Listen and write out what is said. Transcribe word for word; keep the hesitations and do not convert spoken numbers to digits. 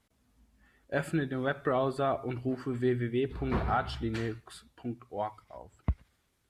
Öffne den Webbrowser und rufe w w w punkt arch linux punkt org auf.